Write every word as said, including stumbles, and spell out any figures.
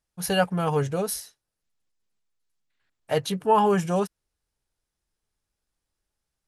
Você já comeu arroz doce? É tipo um arroz doce.